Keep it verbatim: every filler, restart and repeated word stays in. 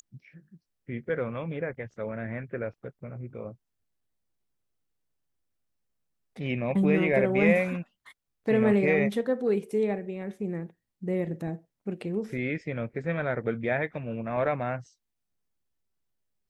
Sí, pero no, mira que hasta buena gente las personas y todo. Y no Ay, pude no, llegar pero bueno, bien, pero me sino alegra que, mucho que pudiste llegar bien al final, de verdad, porque uff, sí, sino que se me alargó el viaje como una hora más.